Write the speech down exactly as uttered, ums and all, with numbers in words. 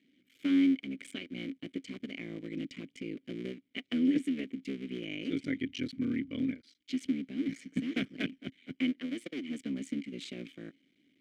fun and excitement. At the top of the arrow, we're going to talk to Eliv- Elizabeth Duvivier. So it's like a Just Marie bonus. Just Marie bonus, exactly. And Elizabeth has been listening to the show for